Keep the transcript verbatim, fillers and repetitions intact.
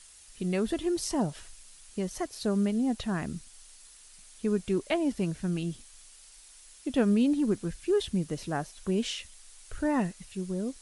He knows it himself. He has said so many a time. He would do anything for me. You don't mean he would refuse me this last wish, prayer, if you will,